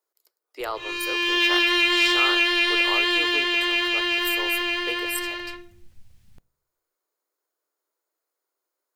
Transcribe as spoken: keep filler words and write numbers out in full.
The album's opening track, Shine, would arguably become Collective Soul's biggest hit.